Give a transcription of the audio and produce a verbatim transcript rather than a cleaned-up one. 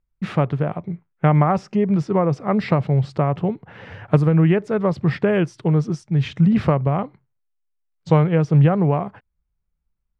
geliefert werden. Ja, maßgebend ist immer das Anschaffungsdatum. Also wenn du jetzt etwas bestellst und es ist nicht lieferbar, sondern erst im Januar,